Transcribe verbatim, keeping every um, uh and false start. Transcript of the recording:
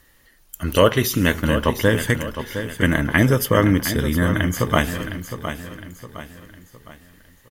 Am deutlichsten merkt man den Doppler-Effekt, wenn ein Einsatzwagen mit Sirene an einem vorbeifährt.